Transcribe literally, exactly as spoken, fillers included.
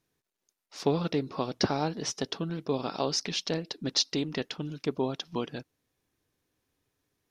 Vor dem Portal ist der Tunnelbohrer ausgestellt, mit dem der Tunnel gebohrt wurde.